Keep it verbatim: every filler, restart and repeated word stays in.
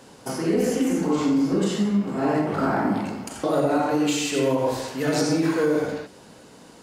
Советський злочин, злочин буває покарання. Радий, що я зміг